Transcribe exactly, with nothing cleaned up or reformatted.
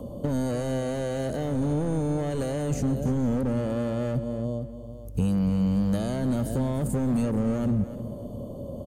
ولا شكورا إنا نخاف من رب